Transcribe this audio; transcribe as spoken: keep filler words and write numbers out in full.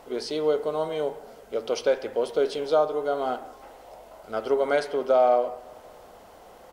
sivu ekonomiju, jer to šteti postojećim zadrugama. Na drugom mestu da